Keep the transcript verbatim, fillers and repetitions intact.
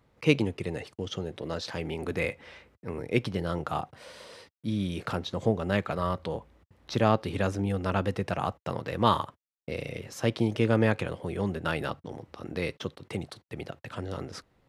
ケーキの切れない非行少年と同じタイミングで、うん、駅でなんか、いい感じの本がないかなと、ちらっと平積みを並べてたらあったので、まあ、えー最近池上彰の本読んでないなと思ったんで、ちょっと手に取ってみたって感じなんです